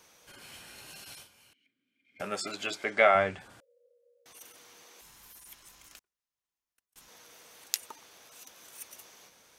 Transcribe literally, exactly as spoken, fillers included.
And this is just a guide.